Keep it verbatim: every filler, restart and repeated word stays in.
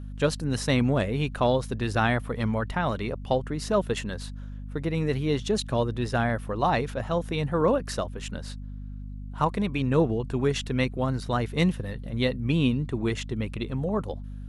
Just in the same way, he calls the desire for immortality a paltry selfishness, forgetting that he has just called the desire for life a healthy and heroic selfishness. How can it be noble to wish to make one's life infinite, and yet mean to wish to make it immortal?